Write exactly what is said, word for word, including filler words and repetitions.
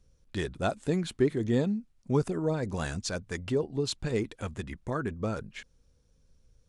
Did that thing speak again? With a wry glance at the guiltless pate of the departed Budge.